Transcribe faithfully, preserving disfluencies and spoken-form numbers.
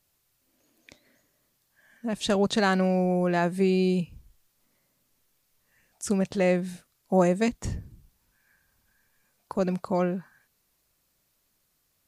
האפשרות שלנו להביא תשומת לב אוהבת, קודם כל